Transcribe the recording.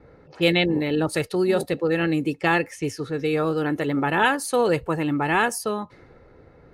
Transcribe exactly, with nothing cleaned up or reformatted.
¿Tienen en los estudios, te pudieron indicar si sucedió durante el embarazo o después del embarazo?